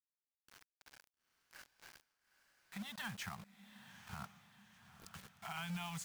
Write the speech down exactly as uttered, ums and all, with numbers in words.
Can you do it, Charlie? Uh, uh, no,